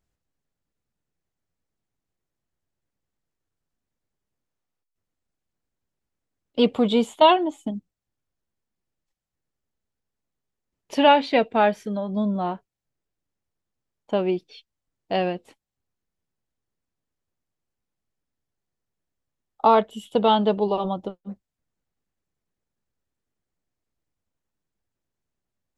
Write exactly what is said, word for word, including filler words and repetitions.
İpucu ister misin? Tıraş yaparsın onunla. Tabii ki. Evet. Artisti ben de bulamadım.